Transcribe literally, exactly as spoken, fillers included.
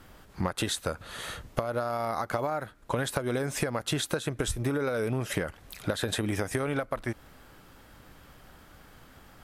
machista. Para acabar con esta violencia machista es imprescindible la denuncia, la sensibilización y la participación